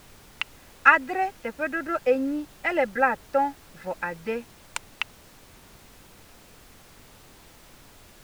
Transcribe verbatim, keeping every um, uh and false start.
Adre teƒe ɖoɖo enyi ele bla atɔ vɔ ade.